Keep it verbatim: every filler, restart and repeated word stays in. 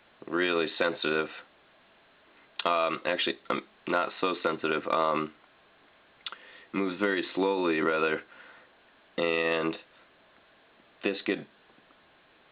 really sensitive. Um, actually, I'm not so sensitive. Um, moves very slowly, rather, and this could